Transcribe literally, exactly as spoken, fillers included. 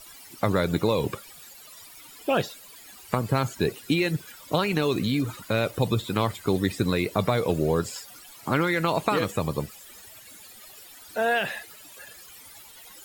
around the globe. Nice. Fantastic. Ian, I know that you uh, published an article recently about awards. I know you're not a fan yeah. of some of them. Uh,